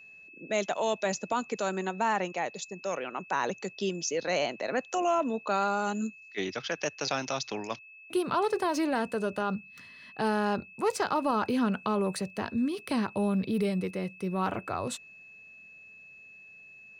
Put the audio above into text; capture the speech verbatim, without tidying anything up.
meiltä O P:stä pankkitoiminnan väärinkäytösten torjunnan päällikkö Kim Sirén. Tervetuloa mukaan. Kiitokset, että sain taas tulla. Kim, aloitetaan sillä, että tota, ää, voit sä avaa ihan aluksi, että mikä on identiteettivarkaus?